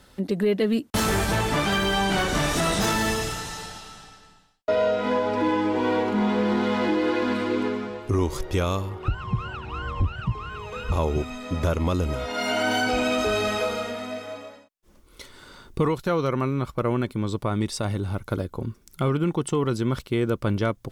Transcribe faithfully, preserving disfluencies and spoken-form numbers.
Integrate روغتیا او درملنه. په روغتیا او درملنه خبرونه کې مزه په امیر ساحل هر کله کوم. اوریدونکو څو ورځې مخکې د پنجاب په